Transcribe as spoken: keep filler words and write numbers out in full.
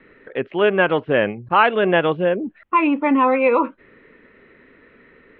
It's Lynn Nettleton. Hi, Lynn Nettleton. Hi, Ephraim. How are you?